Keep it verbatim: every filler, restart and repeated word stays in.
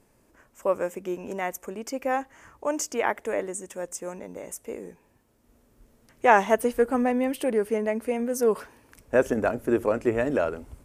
Vorwürfe gegen ihn als Politiker und die aktuelle Situation in der SPÖ. Ja, herzlich willkommen bei mir im Studio. Vielen Dank für Ihren Besuch. Herzlichen Dank für die freundliche Einladung.